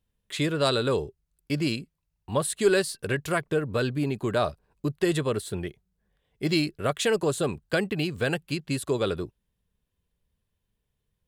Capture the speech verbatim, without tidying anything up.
క్షీరదాలలో, ఇది musculus retractor బల్బీని కూడా ఉత్తేజకపరుస్తుంది, ఇది రక్షణ కోసం కంటిని వెనక్కి తీసుకోగలదు.